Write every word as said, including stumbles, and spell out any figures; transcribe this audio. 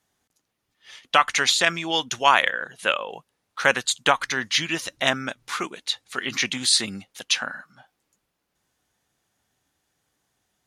Doctor Samuel Dwyer, though, credits Doctor Judith M. Pruitt for introducing the term.